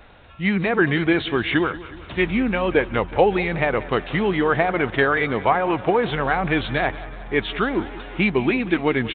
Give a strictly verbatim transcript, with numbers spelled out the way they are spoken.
You never knew this for sure. Did you know that Napoleon had a peculiar habit of carrying a vial of poison around his neck? It's true. He believed it would ensure